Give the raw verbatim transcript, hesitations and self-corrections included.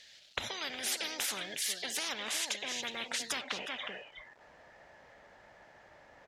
Pullman's influence vanished in the next decade.